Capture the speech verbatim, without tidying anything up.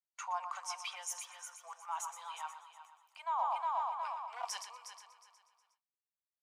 Toren konzipierst, mutmaßt Miriam. Genau, genau. Und nun sind